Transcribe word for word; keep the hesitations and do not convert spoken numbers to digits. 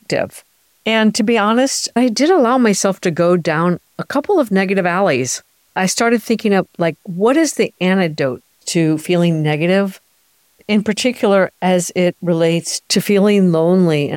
active. And to be honest, I did allow myself to go down a couple of negative alleys. I started thinking of, like, what is the antidote to feeling negative, in particular as it relates to feeling lonely